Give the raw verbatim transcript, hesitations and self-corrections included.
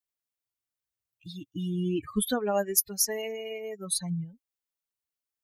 Y, y justo hablaba de esto hace dos años,